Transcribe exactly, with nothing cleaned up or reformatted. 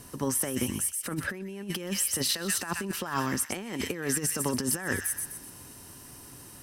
savings, from premium gifts to show-stopping flowers and irresistible desserts.